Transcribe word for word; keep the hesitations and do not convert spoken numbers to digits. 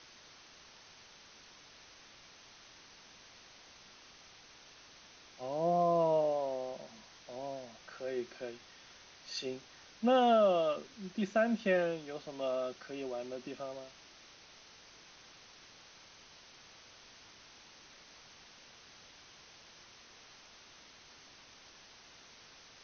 哦哦，可以可以，行。那第三天有什么可以玩的地方吗？